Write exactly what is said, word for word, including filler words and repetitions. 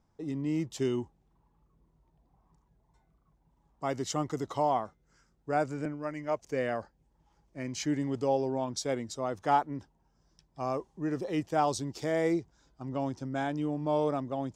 You need to by the trunk of the car rather than running up there and shooting with all the wrong settings. So I've gotten uh, rid of eight thousand K. I'm going to manual mode. I'm going